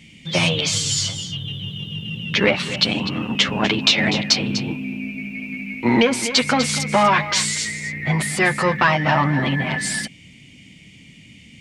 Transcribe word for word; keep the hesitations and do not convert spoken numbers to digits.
Space, drifting toward eternity. Mystical sparks encircled by loneliness.